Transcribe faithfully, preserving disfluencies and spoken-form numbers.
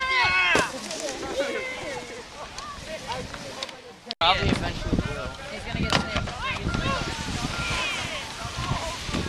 Probably eventually will. He's gonna get sick.